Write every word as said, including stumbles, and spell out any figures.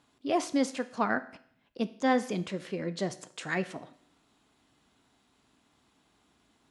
Yes, Mister Clark, it does interfere just a trifle.